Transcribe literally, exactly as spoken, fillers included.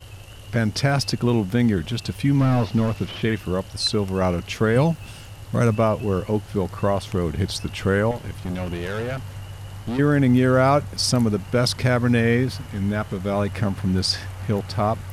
Fantastic little vineyard just a few miles north of Schaefer up the Silverado Trail, right about where Oakville Crossroad hits the trail, if you know the area. Year in and year out, some of the best Cabernets in Napa Valley come from this hilltop.